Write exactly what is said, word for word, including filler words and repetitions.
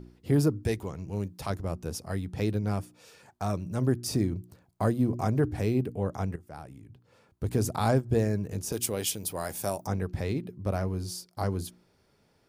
Here's a big one when we talk about this. Are you paid enough? Um, number two, are you underpaid or undervalued? Because I've been in situations where I felt underpaid, but I was I was